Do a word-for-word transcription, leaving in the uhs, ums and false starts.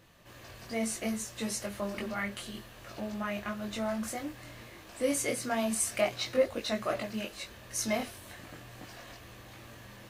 This is just a folder where I keep all my other drawings in. This is my sketchbook, which I got at W H Smith.